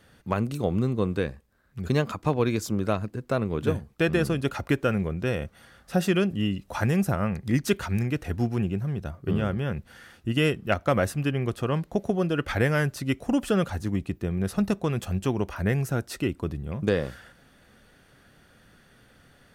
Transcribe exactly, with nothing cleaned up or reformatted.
만기가 없는 건데 그냥 갚아버리겠습니다 했다는 거죠. 네, 때 돼서 음. 이제 갚겠다는 건데 사실은 이 관행상 일찍 갚는 게 대부분이긴 합니다. 왜냐하면 음. 이게 아까 말씀드린 것처럼 코코본드를 발행하는 측이 콜옵션을 가지고 있기 때문에 선택권은 전적으로 발행사 측에 있거든요. 네.